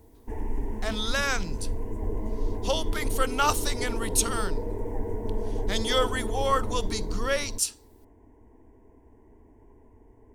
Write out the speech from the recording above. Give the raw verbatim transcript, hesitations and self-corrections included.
and lend, hoping for nothing in return, and your reward will be great